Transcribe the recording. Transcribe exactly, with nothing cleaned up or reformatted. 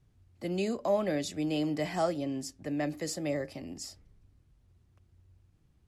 The new owners renamed the Hellions the Memphis Americans.